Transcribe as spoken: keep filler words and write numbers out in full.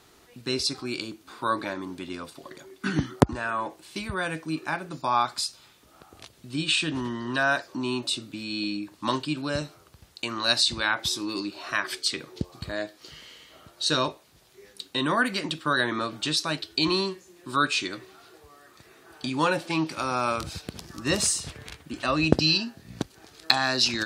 basically a programming video for you. Now, theoretically, out of the box, these should not need to be monkeyed with unless you absolutely have to, okay? So, in order to get into programming mode, just like any Virtue, you want to think of this, the L E D, as your